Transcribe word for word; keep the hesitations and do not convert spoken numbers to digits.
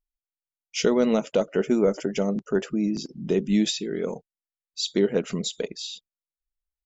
Sherwin left "Doctor Who" after Jon Pertwee's debut serial, "Spearhead from Space".